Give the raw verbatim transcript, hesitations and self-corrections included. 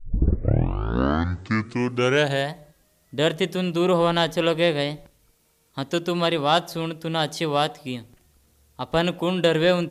तो डर है, डर थी तुम दूर होना चलो गए गए। हाँ तो तुम्हारी बात सुन, तूने अच्छी बात की। अपन कौन डरवे उन